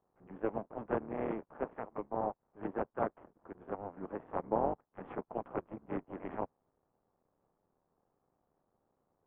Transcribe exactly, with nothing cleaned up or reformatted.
Nous avons condamné très fermement les attaques que nous avons vues récemment, qui se contredisent des dirigeants